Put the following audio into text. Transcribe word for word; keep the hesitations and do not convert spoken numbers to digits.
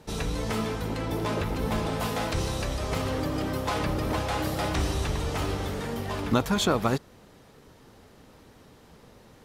Natascha weiß,